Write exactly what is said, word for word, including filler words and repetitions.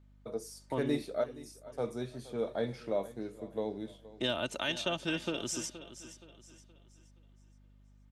Das kenne Und ich als tatsächliche Einschlafhilfe, glaube ich. ja, als Einschlafhilfe ist es